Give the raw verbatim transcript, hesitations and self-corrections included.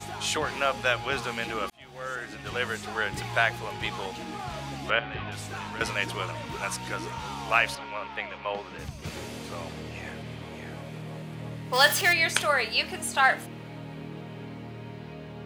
shorten up that wisdom into a few words and deliver it to where it's impactful on people, but it just resonates with them. And that's because life's the one thing that molded it. So, yeah, yeah. Well, let's hear your story. You can start.